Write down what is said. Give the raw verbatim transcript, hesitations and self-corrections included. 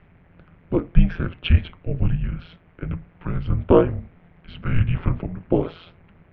But things have changed over the years, and the present time is very different from the past.